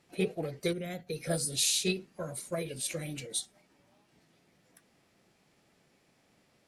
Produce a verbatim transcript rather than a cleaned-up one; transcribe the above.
people to do that because the sheep are afraid of strangers.